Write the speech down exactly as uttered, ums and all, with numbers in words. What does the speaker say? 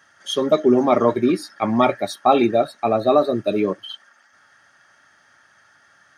Són de color marró gris amb marques pàl·lides a les ales anteriors.